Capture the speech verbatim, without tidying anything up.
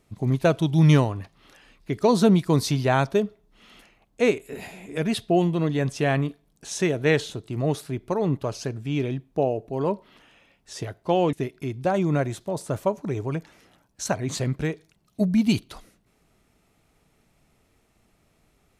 un comitato d'unione. Che cosa mi consigliate? E rispondono gli anziani: se adesso ti mostri pronto a servire il popolo, se accogli e dai una risposta favorevole, sarai sempre ubbidito.